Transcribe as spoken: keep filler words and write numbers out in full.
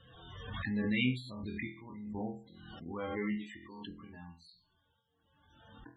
and the names of the people involved were very difficult to pronounce.